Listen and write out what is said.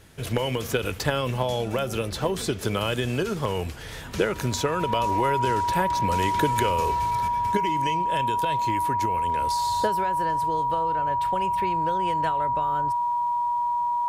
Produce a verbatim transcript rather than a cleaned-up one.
There's moments that a town hall residents hosted tonight in New Home. They're concerned about where their tax money could go. Good evening, and thank you for joining us. Those residents will vote on a twenty-three million dollar bond